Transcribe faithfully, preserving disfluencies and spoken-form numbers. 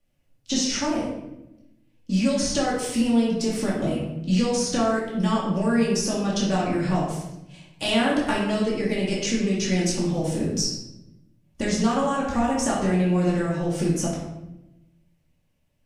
Just try it. You'll start feeling differently. You'll start not worrying so much about your health. And I know that you're going to get true nutrients from whole foods. There's not a lot of products out there anymore that are a whole food supplement.